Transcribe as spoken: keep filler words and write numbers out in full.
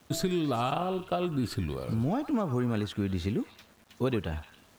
লাল কাল দিছিলোঁ আৰু মই তোমাৰ ভৰি মালিচ কৰি দিছিলোঁ অ' দেউতা